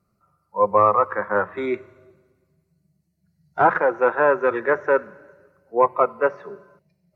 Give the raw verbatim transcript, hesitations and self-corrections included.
وباركها فيه، أخذ هذا الجسد وقدسه